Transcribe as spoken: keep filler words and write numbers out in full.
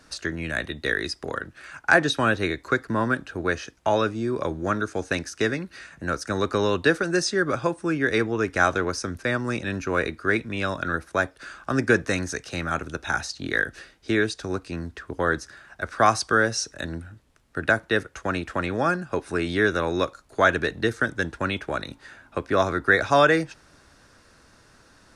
Western United Dairies Board. I just want to take a quick moment to wish all of you a wonderful Thanksgiving. I know it's going to look a little different this year, but hopefully you're able to gather with some family and enjoy a great meal and reflect on the good things that came out of the past year. Here's to looking towards a prosperous and productive twenty twenty-one, hopefully a year that'll look quite a bit different than twenty twenty. Hope you all have a great holiday.